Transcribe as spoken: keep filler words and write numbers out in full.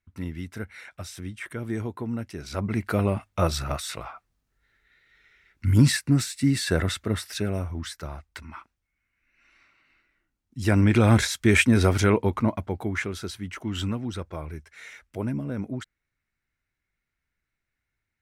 vítr a svíčka v jeho komnatě zablikala a zhasla. Místností se rozprostřela hustá tma. Jan Mydlář spěšně zavřel okno a pokoušel se svíčku znovu zapálit. Po nemalém úsilí